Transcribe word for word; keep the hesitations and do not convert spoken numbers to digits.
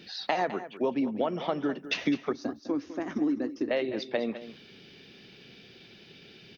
average will be one hundred two percent. So a family that today is paying